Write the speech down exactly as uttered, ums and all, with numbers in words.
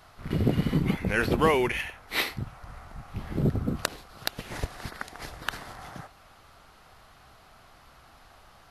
There's the road.